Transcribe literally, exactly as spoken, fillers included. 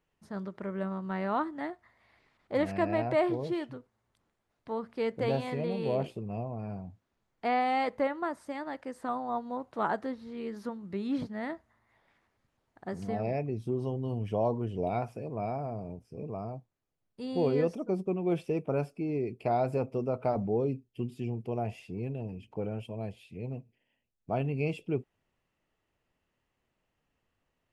sendo o problema maior, né? Ele fica meio É, poxa. perdido, porque Ainda tem assim eu não ali. gosto, não. É. É, tem uma cena que são amontoados de zumbis, né? Assim, É, eles usam nos jogos lá, sei lá, sei lá. Pô, e outra isso. coisa que eu não gostei, parece que, que a Ásia toda acabou e tudo se juntou na China, os coreanos estão na China, mas ninguém explicou